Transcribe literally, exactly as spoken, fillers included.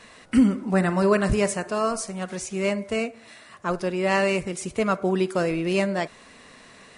Bueno, muy buenos días a todos, señor presidente, autoridades del Sistema Público de Vivienda.